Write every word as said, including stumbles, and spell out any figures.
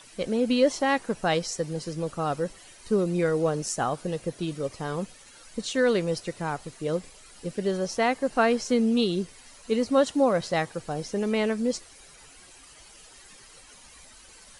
"It may be a sacrifice," said Missus Micawber, "to immure one's self in a cathedral town, but surely, Mister Copperfield, if it is a sacrifice in me, it is much more a sacrifice in a man of Mister